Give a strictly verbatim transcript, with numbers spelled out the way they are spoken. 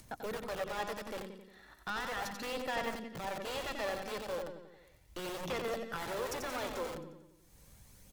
ഒരു കൊലപാതകത്തിൽ ആ രാഷ്ട്രീയക്കാരൻ വർഗീയത കലർത്തിയപ്പോൾ എനിക്കത് അരോചിതമായി തോന്നി.